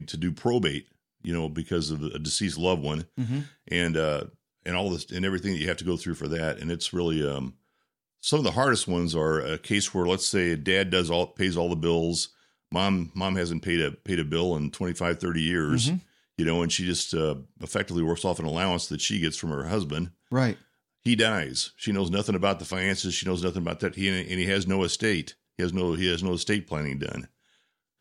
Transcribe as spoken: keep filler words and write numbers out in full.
to do probate, you know, because of a deceased loved one, mm-hmm. and uh, and all this and everything that you have to go through for that. And it's really um, some of the hardest ones are a case where, let's say, dad does all pays all the bills, mom mom hasn't paid a paid a bill in twenty-five, thirty years, mm-hmm. you know, and she just uh, effectively works off an allowance that she gets from her husband. Right. He dies. She knows nothing about the finances. She knows nothing about that. He and he has no estate. He has no he has no estate planning done.